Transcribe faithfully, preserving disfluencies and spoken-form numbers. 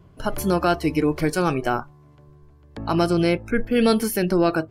파트너가 되기로 결정합니다. 아마존의 풀필먼트 센터와 같은